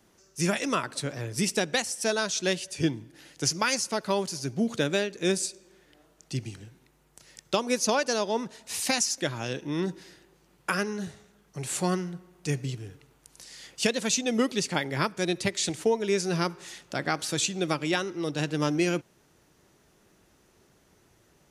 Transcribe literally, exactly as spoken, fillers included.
Sie war immer aktuell. Sie ist der Bestseller schlechthin. Das meistverkaufteste Buch der Welt ist die Bibel. Darum geht es heute darum, festgehalten an und von der Bibel. Ich hatte verschiedene Möglichkeiten gehabt, wer den Text schon vorgelesen hat. Da gab es verschiedene Varianten und da hätte man mehrere